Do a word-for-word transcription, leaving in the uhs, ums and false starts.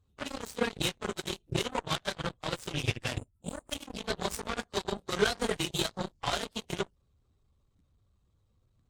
இப்படி ஒரு சூழல் ஏற்படுவதை விரும்ப மாட்டாங்களும் அவர் சொல்லியிருக்காரு. இயற்கையின் இந்த மோசமான கோபம் பொருளாதார ரீதியாகவும் ஆரோக்கியத்திலும்